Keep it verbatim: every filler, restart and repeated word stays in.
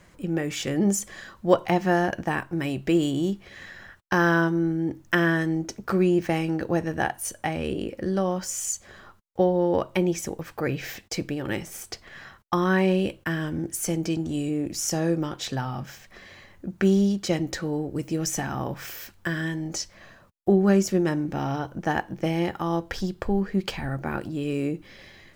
emotions, whatever that may be, um, and grieving, whether that's a loss or any sort of grief, to be honest. I am sending you so much love. Be gentle with yourself and always remember that there are people who care about you,